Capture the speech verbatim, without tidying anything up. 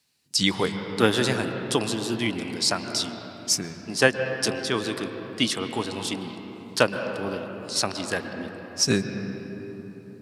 机会。对，所以现在很重视是绿能的商机。是，你在拯救这个地球的过程中，其实你占了很多的商机在里面。是。